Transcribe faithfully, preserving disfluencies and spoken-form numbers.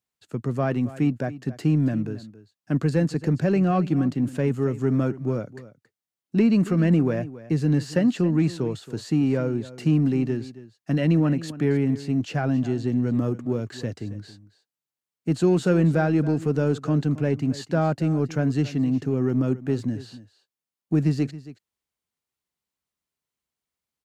for providing feedback to team members and presents a compelling argument in favor of remote work. Leading from Anywhere is an essential resource for C E Os, team leaders, and anyone experiencing challenges in remote work settings. It's also invaluable for those contemplating starting or transitioning to a remote business. With his